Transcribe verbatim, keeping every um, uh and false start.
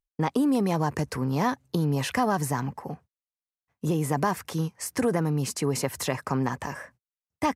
Na imię miała Petunia i mieszkała w zamku. Jej zabawki z trudem mieściły się w trzech komnatach. Tak